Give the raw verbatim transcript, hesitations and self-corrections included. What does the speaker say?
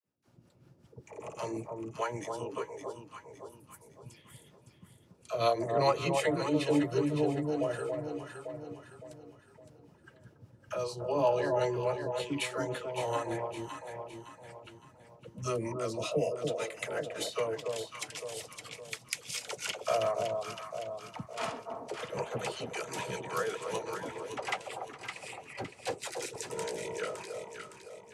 I'm, I'm winding a little bit. Um, you're gonna want heat shrink the wire. As well, you're going to want your heat shrink on them as a whole to make a connector. So, uh, I don't have a heat gun handy right at the moment.